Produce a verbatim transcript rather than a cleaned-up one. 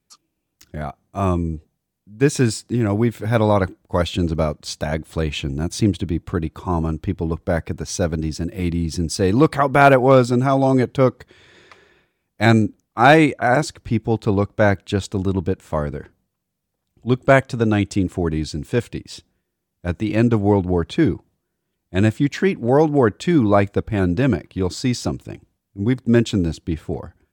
Yeah. Um, this is, you know, we've had a lot of questions about stagflation. That seems to be pretty common. People look back at the seventies and eighties and say, look how bad it was and how long it took. And I ask people to look back just a little bit farther. Look back to the nineteen forties and fifties, at the end of World War Two. And if you treat World War Two like the pandemic, you'll see something. We've mentioned this before.